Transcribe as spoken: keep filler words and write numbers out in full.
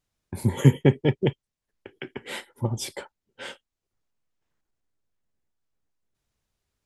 マジか。